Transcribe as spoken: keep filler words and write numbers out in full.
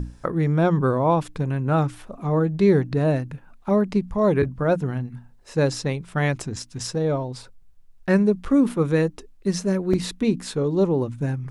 But remember often enough our dear dead, our departed brethren, says Saint Francis de Sales, and the proof of it is that we speak so little of them.